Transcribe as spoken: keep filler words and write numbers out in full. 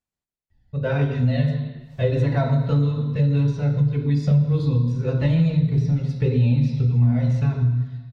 faculdade, né? Aí eles acabam tendo, tendo essa contribuição para os outros, até em questão de experiência e tudo mais, sabe?